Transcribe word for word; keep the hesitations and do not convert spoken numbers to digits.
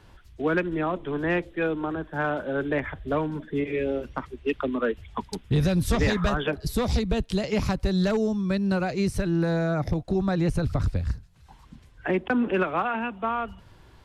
ولم يعد هناك معناتها لائحة لوم في سحب الثقة من رئيس الحكومة. إذا سحبت سحبت لائحة اللوم من رئيس الحكومة الياس الفخفاخ. أي تم إلغائها بعد